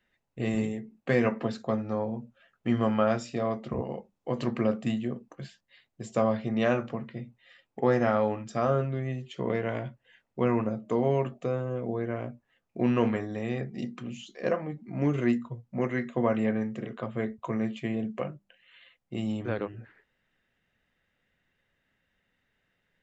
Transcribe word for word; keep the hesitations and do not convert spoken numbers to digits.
Eh, pero, pues, cuando mi mamá hacía otro otro platillo, pues, estaba genial, porque o era un sándwich, o era o era una torta, o era un omelette, y, pues, era muy muy rico, muy rico variar entre el café con leche y el pan. Y, Claro. mm